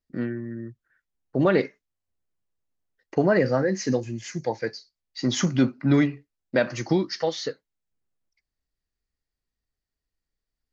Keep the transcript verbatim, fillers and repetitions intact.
Hum, Pour moi, les, pour moi, les ramen, c'est dans une soupe, en fait. C'est une soupe de nouilles. Mais du coup, je pense